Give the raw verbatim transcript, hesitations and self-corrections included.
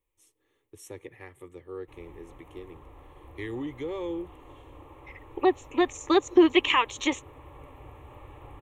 The second half of the hurricane is beginning. Here we go. Let's let's let's move the couch. Just